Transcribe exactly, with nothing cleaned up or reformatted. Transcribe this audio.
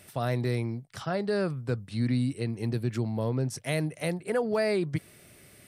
finding kind of the beauty in individual moments and and in a way